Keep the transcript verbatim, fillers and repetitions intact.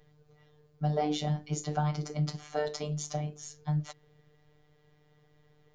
Malaysia is divided into thirteen states and